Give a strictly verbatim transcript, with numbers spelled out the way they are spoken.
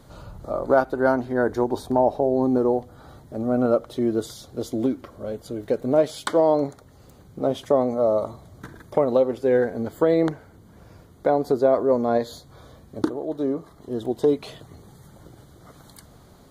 uh, wrapped it around here. I drilled a small hole in the middle and run it up to this this loop, right? So we've got the nice strong, nice strong uh, point of leverage there, and the frame bounces out real nice. And so what we'll do is we'll take